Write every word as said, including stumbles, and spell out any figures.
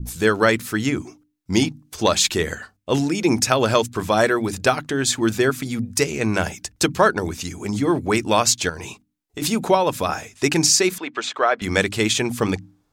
They're right for you. Meet PlushCare, a leading telehealth provider with doctors who are there for you day and night to partner with you in your weight loss journey. If you qualify, they can safely prescribe you medication from the